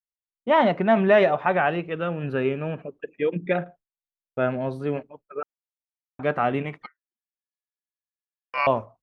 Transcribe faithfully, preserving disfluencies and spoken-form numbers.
يعني كأنها ملاية او حاجة عليه كده، ونزينه ونحط فيونكة. فاهم قصدي؟ ونحط بقى حاجات عليه نكتب. اه.